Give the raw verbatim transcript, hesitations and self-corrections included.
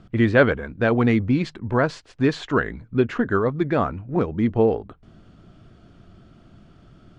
It is evident that when a beast breasts this string, the trigger of the gun will be pulled.